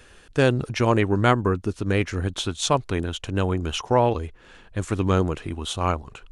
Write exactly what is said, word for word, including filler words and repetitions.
Then Johnny remembered that the Major had said something as to knowing Miss Crawley, and for the moment he was silent.